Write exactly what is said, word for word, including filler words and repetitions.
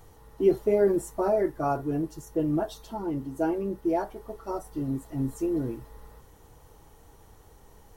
The affair inspired Godwin to spend much time designing theatrical costumes and scenery.